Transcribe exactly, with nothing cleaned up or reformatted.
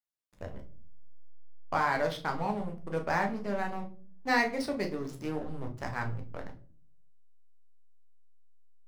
خواهرش تمام اون پول رو بر میدارن و نرگس رو به دزدی اون متهم میکنن.